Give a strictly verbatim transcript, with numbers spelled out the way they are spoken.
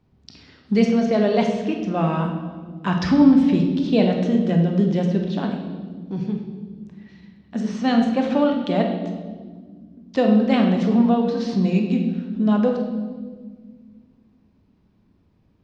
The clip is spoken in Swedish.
Det som var så jävla läskigt var att hon fick hela tiden de vidrigaste uppdragen. Mm. Alltså svenska folket dömde henne för hon var också snygg. Hon hade också